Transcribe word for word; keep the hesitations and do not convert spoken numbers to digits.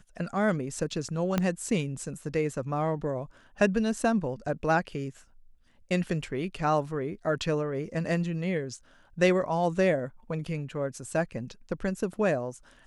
An army such as no one had seen since the days of Marlborough had been assembled at Blackheath. Infantry, cavalry, artillery, and engineers, they were all there when King George the Second, the Prince of Wales,